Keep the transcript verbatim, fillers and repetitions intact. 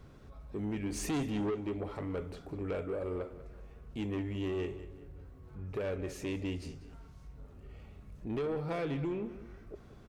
ɗum miɗo seedi wonde Mouhammad kunulaɗo Allah ina wiye dande seedeji nde o haali ɗum